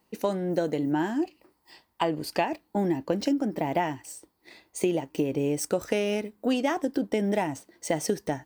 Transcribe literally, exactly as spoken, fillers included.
Fondo del mar. Al buscar una concha encontrarás. Si la quieres coger, cuidado tú tendrás. Se asusta,